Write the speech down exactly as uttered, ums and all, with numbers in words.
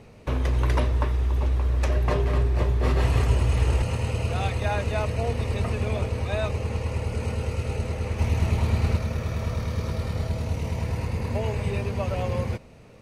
Já, já, pouco, entendeu? É. Bom, e ele vai dar